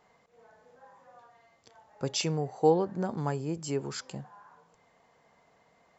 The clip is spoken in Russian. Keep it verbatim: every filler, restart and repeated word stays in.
почему холодно моей девушке